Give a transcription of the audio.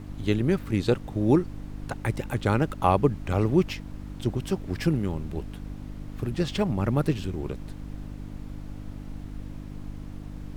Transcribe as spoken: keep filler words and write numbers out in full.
ییٚلہ مےٚ فریزر کھول تہٕ اتہِ اچانک آبہٕ ڈل وُچھ ژٕ گوژھكھ وُچھُن میون بُتھ ۔ فرجس چھےٚ مرمتٕچ ضروٗرت۔